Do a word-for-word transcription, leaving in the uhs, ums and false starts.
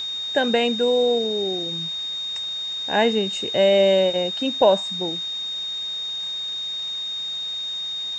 também do... Ai, gente, é... Kim Possible.